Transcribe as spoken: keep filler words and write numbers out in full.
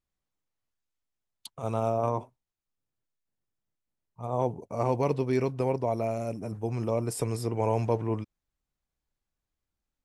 انا اهو اهو برضه بيرد برضه على الالبوم اللي هو لسه منزله مروان بابلو.